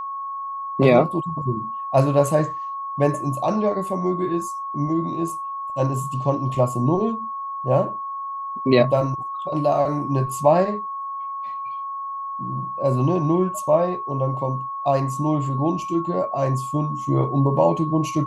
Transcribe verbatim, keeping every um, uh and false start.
Das macht Ja, total Sinn. Also das heißt, wenn es ins Anlagevermögen ist, Vermögen ist, dann ist es die Kontenklasse null, ja, ja, dann Anlagen eine zwei, also ne, null, zwei und dann kommt eins null für Grundstücke, eins fünf für unbebaute Grundstücke.